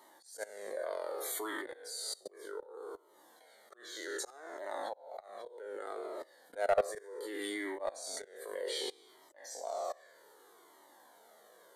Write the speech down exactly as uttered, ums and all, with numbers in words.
sending uh, free hits. We appreciate your time, and I'm, I'm hoping um, that I was able to give you uh, some good information. Thanks a lot.